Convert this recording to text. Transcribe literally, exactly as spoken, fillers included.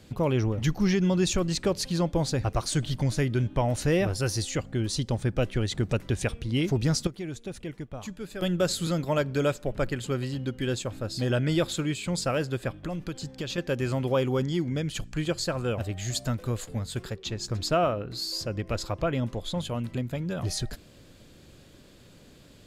encore les joueurs. Du coup j'ai demandé sur Discord ce qu'ils en pensaient. À part ceux qui conseillent de ne pas en faire, bah ça c'est sûr que si t'en fais pas tu risques pas de te faire piller. Faut bien stocker le stuff quelque part. Tu peux faire une base sous un grand lac de lave pour pas qu'elle soit visible depuis la surface. Mais la meilleure solution ça reste de faire plein de petites cachettes à des endroits éloignés ou même sur plusieurs serveurs. Avec juste un coffre ou un secret chest. Comme ça, ça dépassera pas les un pour cent sur Unclaimed Finder. Les secrets